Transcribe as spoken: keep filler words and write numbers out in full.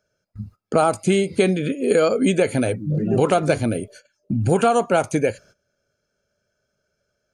প্রার্থী ই দেখে নাই, ভোটার দেখে নাই, ভোটারও প্রার্থী দেখে।